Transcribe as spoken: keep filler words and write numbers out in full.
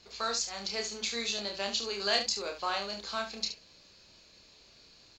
First, and his intrusion eventually led to a violent confrontation.